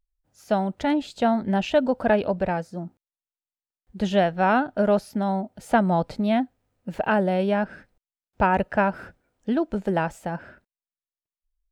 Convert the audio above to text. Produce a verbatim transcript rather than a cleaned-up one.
są częścią naszego krajobrazu. Drzewa rosną samotnie w alejach, parkach lub w lasach.